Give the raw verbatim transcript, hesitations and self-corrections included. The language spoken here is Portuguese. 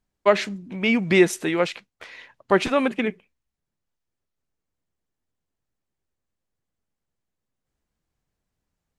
Eu acho meio besta. E eu acho que a partir do momento que ele.